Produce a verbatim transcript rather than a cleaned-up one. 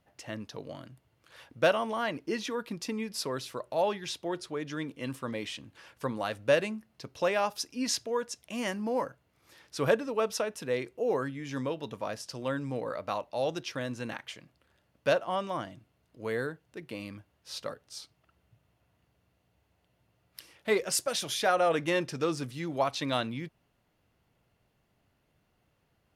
ten to one. BetOnline is your continued source for all your sports wagering information, from live betting to playoffs, esports, and more. So head to the website today or use your mobile device to learn more about all the trends in action. BetOnline, where the game starts. Hey, a special shout out again to those of you watching on YouTube.